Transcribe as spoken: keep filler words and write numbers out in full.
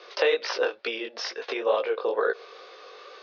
Types of Bede's theological work.